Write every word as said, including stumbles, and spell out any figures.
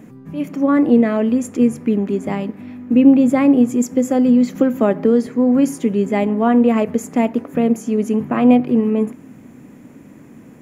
Fifth one in our list is beam design. Beam design is especially useful for those who wish to design one D hypostatic frames using finite